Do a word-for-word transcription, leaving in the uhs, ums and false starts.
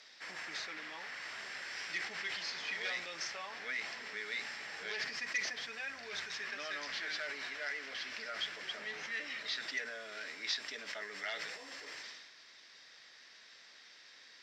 couple seulement. Des couples qui se suivaient oui. en dansant. Oui, oui, oui. Ou est-ce que c'est exceptionnel ou est-ce que c'est assez Non, non, ça arrive, il arrive aussi qu'ils dansent comme ça. Ils se tiennent, ils se tiennent par le bras.